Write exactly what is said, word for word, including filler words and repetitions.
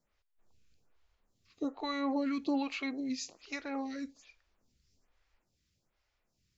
В какую валюту лучше инвестировать?